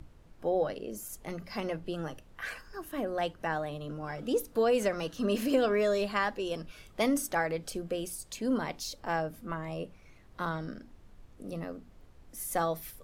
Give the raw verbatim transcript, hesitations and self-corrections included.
boys and kind of being like, I don't know if I like ballet anymore. These boys are making me feel really happy, and then started to base too much of my, um, you know, self